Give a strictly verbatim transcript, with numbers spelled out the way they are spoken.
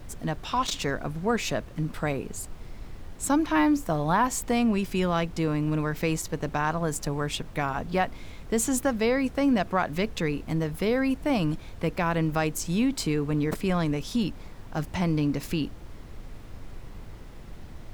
in a posture of worship and praise. Sometimes the last thing we feel like doing when we're faced with a battle is to worship God. Yet, this is the very thing that brought victory and the very thing that God invites you to when you're feeling the heat of pending defeat.